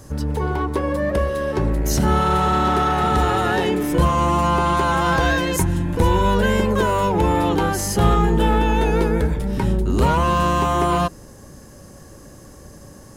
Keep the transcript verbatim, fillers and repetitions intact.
Time flies, pulling the world asunder. Love